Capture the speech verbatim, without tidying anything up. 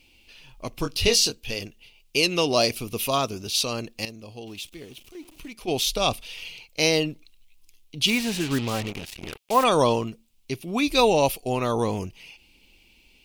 a participant in the life of the Father, the Son, and the Holy Spirit. It's pretty pretty cool stuff. And Jesus is reminding us here, on our own, if we go off on our own